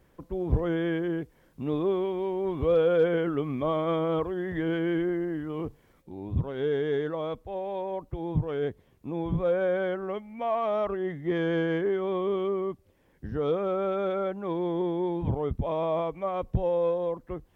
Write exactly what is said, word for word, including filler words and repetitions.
Ouvrez, nouvelle mariée, ouvrez la porte, ouvrez, nouvelle mariée. Je n'ouvre pas ma porte,